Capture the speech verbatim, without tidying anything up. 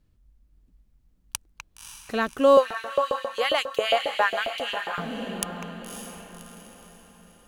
Klaklo yɛlɛkɛ banakɛnga.